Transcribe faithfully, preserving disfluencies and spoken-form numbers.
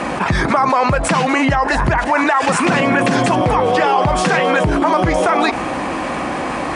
My mama told me all this back when I was nameless. So fuck y'all, I'm shameless. I'ma be something.